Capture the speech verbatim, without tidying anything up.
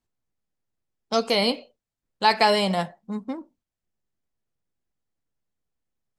Ok, la cadena. Ujú.